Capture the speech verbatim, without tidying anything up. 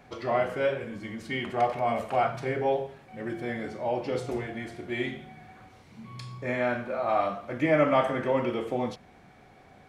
Dry fit, and as you can see, you drop it on a flat table. Everything is all just the way it needs to be. And uh, again, I'm not going to go into the full